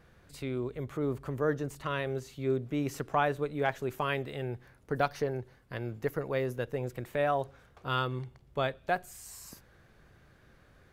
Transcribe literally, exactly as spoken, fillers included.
to improve convergence times. You'd be surprised what you actually find in production and different ways that things can fail. Um, but that's